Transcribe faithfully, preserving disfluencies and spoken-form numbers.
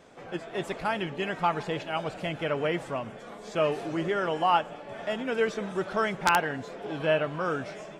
It's, it's a kind of dinner conversation I almost can't get away from. So we hear it a lot. And, you know, there's some recurring patterns that emerge.